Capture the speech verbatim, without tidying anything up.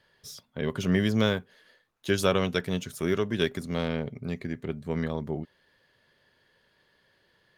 Hej, akože my by sme tiež zároveň také niečo chceli robiť, aj keď sme niekedy pred dvomi alebo